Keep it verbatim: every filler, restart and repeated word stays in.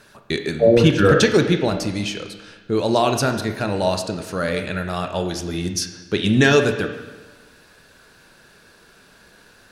it, oh, people, sure. particularly people on T V shows, who a lot of times get kind of lost in the fray and are not always leads, but you know that they're